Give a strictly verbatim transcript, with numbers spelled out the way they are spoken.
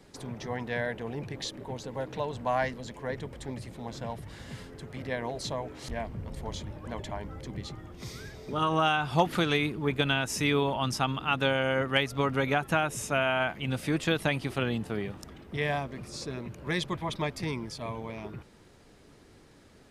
To join there, the Olympics, because they were close by. It was a great opportunity for myself to be there also. Yeah, unfortunately, no time, too busy. Well, uh, hopefully we're gonna see you on some other raceboard regattas uh, in the future. Thank you for the interview. Yeah, because um, raceboard was my thing, so. Um,